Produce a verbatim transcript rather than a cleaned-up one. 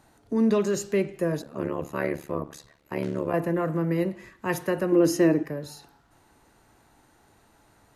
Un dels aspectes on el Firefox ha innovat enormement ha estat amb les cerques.